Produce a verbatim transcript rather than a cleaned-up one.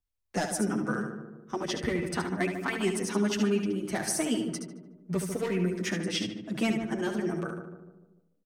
That's a number. How much a period of time, right? Finances, how much money do you need to have saved before you make the transition? Again, another number.